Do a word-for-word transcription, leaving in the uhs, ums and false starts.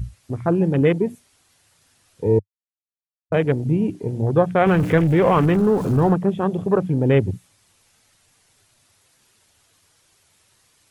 محل ملابس آه، جنبيه. الموضوع فعلا كان بيقع منه ان هو ما كانش عنده خبره في الملابس.